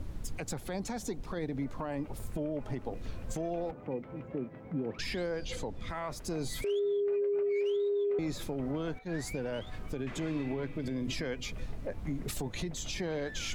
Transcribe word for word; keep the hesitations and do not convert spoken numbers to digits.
It's a fantastic prayer to be praying for people, for, for, for your church, for pastors, for workers that are that are doing the work within the church, for kids' church,